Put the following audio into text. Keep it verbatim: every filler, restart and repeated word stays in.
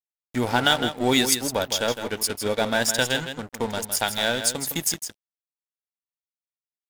Johanna Obojes-Rubatscher wurde zur Bürgermeisterin und Thomas Zangerl zum Vizepräsidenten.